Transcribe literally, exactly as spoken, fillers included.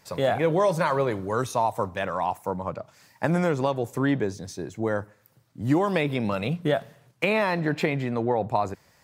something. Yeah. The world's not really worse off or better off from a hotel. And then there's level three businesses where you're making money yeah. and you're changing the world positive.